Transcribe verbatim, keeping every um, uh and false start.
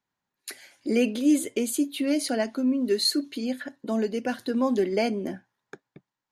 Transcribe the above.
L'église est située sur la commune de Soupir, dans le département de l'Aisne.